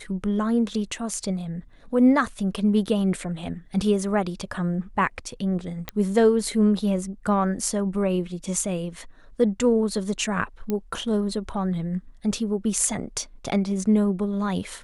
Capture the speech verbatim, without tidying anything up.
who blindly trust in him when nothing can be gained from him, and he is ready to come back to England with those whom he has gone so bravely to save. The doors of the trap will close upon him, and he will be sent to end his noble life